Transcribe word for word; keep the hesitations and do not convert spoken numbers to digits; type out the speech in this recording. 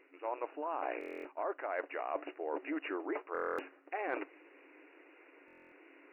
on the fly, archive jobs for future reprints, and